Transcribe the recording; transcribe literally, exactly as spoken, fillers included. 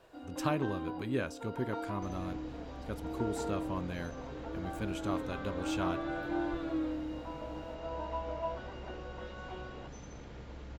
the title of it. But yes, go pick up Commandant. It's got some cool stuff on there. And we finished off that double shot.